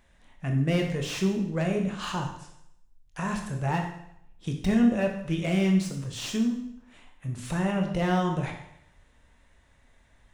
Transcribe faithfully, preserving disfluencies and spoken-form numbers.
and made the shoe red hot. After that, he turned up the ends of the shoe and filed down the